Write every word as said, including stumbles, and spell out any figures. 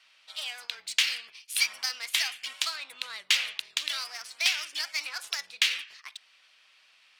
Sitting by myself, confined to my room. When all else fails, nothing else left to do. I